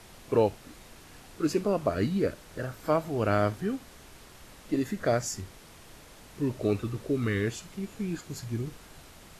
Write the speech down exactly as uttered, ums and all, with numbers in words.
próprio. Por exemplo, a Bahia era favorável que ele ficasse, por conta do comércio que eles conseguiram